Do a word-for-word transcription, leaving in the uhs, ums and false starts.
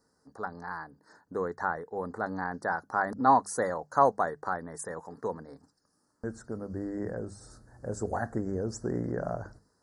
พลังงานโดยถ่ายโอนพลังงานจากภายนอกเซลล์เข้าไปภายในเซลล์ของตัวมันเอง It's going to be as as wacky as the uh